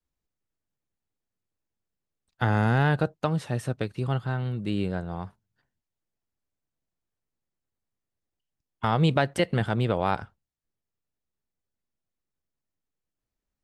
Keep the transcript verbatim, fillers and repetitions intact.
อ่าก็ต้องใช้สเปคที่ค่อนข้างดีกันเนาะอ๋อมีบัดเจ็ตไหมครับมีแบบว่า